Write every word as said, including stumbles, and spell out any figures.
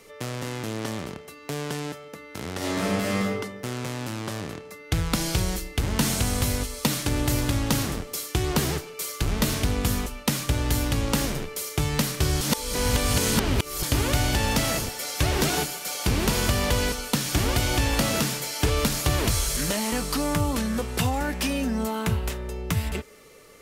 Met a girl in the parking lot.